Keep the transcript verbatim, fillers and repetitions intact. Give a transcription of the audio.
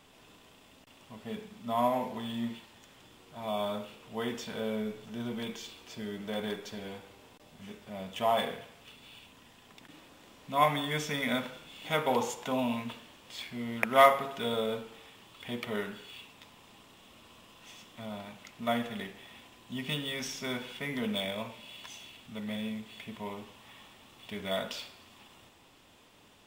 Okay, now we uh, wait a little bit to let it uh, uh, dry. Now I'm using a pebble stone to rub the paper uh, lightly. You can use a fingernail. The many people do that.